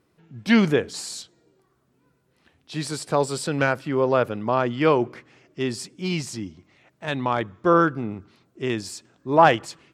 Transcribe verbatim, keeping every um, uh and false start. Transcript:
do this. Jesus tells us in Matthew eleven, my yoke is easy and my burden is light.